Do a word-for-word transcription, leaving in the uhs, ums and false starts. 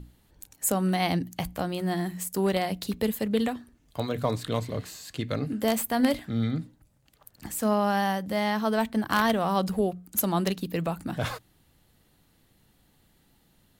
som er et av mine store keeperforbilder. Amerikansk landslagskeeperen? Det stemmer. Mm. Så det hadde vært en ære å ha hatt henne som andre keeper bak meg. Ja.